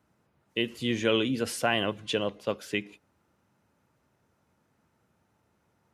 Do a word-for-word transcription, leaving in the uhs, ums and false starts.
It usually is a sign of genotoxic.